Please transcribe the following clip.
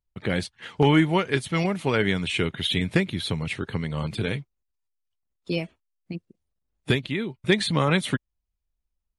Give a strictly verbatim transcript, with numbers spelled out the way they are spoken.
Guys, well, we've it's been wonderful to have you on the show, Christine. Thank you so much for coming on today. Yeah, thank you. Thank you. Thanks, Simon. It's for